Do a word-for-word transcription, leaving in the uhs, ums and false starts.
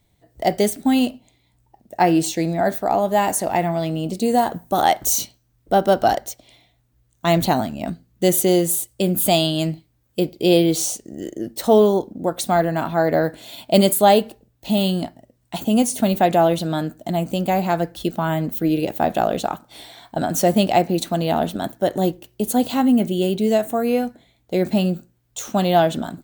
At this point, I use StreamYard for all of that, so I don't really need to do that. But, but, but, but, I am telling you, this is insane. It is total work smarter, not harder. And it's like paying, I think it's twenty-five dollars a month. And I think I have a coupon for you to get five dollars off a month. So I think I pay twenty dollars a month. But like, it's like having a V A do that for you, that you're paying twenty dollars a month.